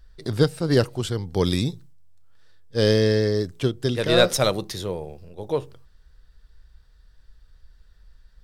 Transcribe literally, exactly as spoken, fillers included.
Δεν θα διαρκούσε πολύ. Ε, και τελικά... Γιατί ήταν τσαλαβούτης ο κόκκος.